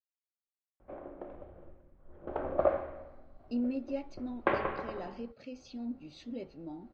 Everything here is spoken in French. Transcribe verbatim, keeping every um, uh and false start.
Immédiatement après la répression du soulèvement,